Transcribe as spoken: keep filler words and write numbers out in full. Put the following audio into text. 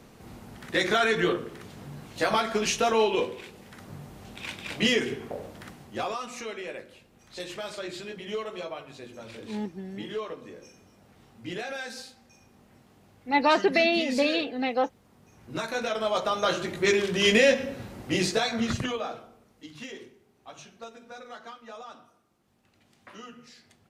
Tekrar ediyorum. Kemal Kılıçdaroğlu bir, yalan söyleyerek seçmen sayısını biliyorum, yabancı seçmen sayısını. Hı hı. Biliyorum diye. Bilemez. Megası Bey değil. Megası. Ne kadarına vatandaşlık verildiğini bizden gizliyorlar. İki, açıkladıkları rakam yalan. Üç,